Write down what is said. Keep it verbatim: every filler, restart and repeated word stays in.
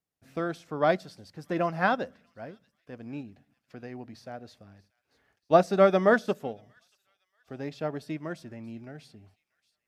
thirst for righteousness, because they don't have it, right? They have a need, for they will be satisfied. Blessed are the merciful, for they shall receive mercy. They need mercy.